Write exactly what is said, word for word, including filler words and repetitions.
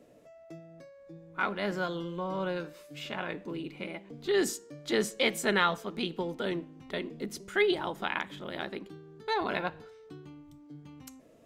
Wow, there's a lot of shadow bleed here. Just, just, it's an alpha, people. Don't, don't, it's pre-alpha, actually, I think. Oh, whatever.